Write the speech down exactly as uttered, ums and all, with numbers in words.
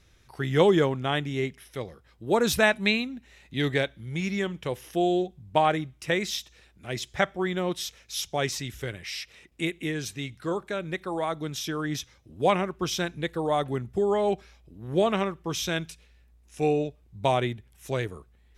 Criollo ninety-eight filler. What does that mean? You get medium to full-bodied taste, nice peppery notes, spicy finish. It is the Gurkha Nicaraguan series, one hundred percent Nicaraguan puro, one hundred percent full-bodied flavor.